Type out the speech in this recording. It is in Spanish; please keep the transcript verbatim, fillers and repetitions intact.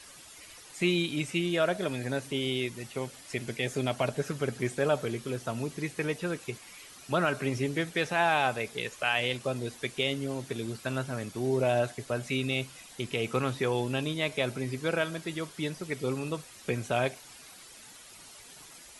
Sí, y sí, ahora que lo mencionas, sí, de hecho, siento que es una parte súper triste de la película. Está muy triste el hecho de que, bueno, al principio empieza de que está él cuando es pequeño, que le gustan las aventuras, que fue al cine y que ahí conoció una niña que al principio realmente yo pienso que todo el mundo pensaba